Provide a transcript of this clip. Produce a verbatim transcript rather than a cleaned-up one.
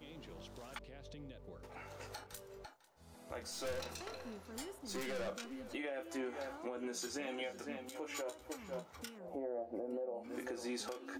Angels Broadcasting Network. Like so. So you gotta, you have to, when this is in, you have to push up, push up here in the middle, because these hook